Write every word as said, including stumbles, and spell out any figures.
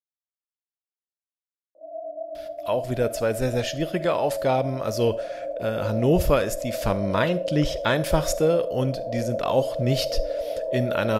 Auch wieder zwei sehr, sehr schwierige Aufgaben. Also äh, Hannover ist die vermeintlich einfachste und die sind auch nicht in einer